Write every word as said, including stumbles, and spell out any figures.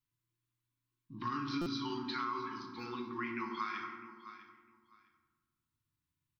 Burns' hometown is Bowling Green, Ohio.